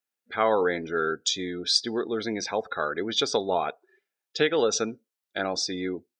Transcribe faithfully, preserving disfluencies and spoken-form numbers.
Power Ranger to Stuart losing his health card. It was just a lot. Take a listen, and I'll see you